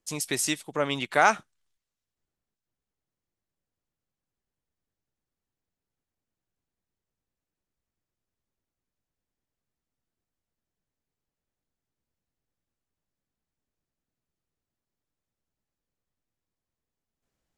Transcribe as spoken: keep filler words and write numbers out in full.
assim, específico para me indicar?